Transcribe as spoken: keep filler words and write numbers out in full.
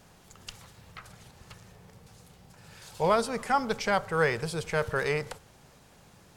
Well, as we come to chapter eight, this is chapter eight,